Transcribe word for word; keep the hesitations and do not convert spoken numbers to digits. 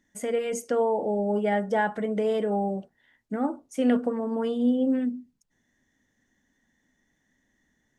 hacer esto o ya, ya aprender o, ¿no? Sino como muy,